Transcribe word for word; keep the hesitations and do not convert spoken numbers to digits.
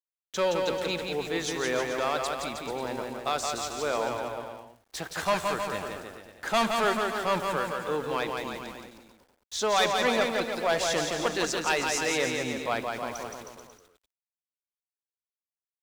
told the people of Israel, God's people, and us as well, to comfort them. Comfort, comfort, O my people. So I bring up the question, what does Isaiah mean by comfort?